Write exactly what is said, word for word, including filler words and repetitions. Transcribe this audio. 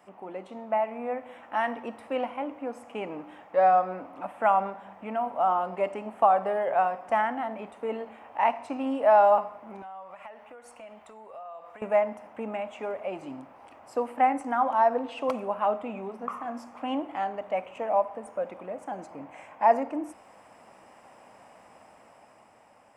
collagen barrier, and it will help your skin um, from you know uh, getting further uh, tan, and it will actually uh, help your skin to uh, prevent premature aging. So friends, now I will show you how to use the sunscreen and the texture of this particular sunscreen. As you can see,